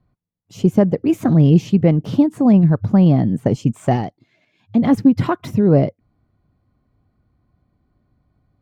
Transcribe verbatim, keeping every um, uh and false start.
she said that recently she'd been canceling her plans that she'd set. And as we talked through it,